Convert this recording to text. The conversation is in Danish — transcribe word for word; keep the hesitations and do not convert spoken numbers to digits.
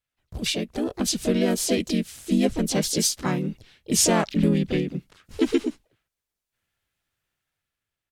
projektet, og selvfølgelig at se de fire fantastiske drenge, især Louis Baby.